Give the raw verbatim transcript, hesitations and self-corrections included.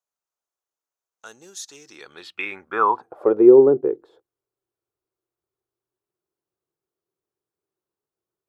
A new stadium is being built for the Olympics.